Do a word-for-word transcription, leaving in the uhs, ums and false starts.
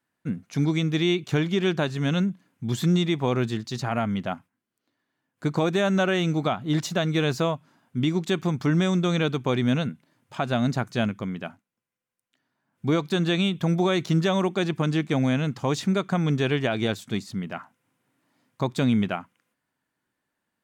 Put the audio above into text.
중국인들이 결기를 다지면은 무슨 일이 벌어질지 잘 압니다. 그 거대한 나라의 인구가 일치 단결해서 미국 제품 불매운동이라도 벌이면은 파장은 작지 않을 겁니다. 무역전쟁이 동북아의 긴장으로까지 번질 경우에는 더 심각한 문제를 야기할 수도 있습니다. 걱정입니다.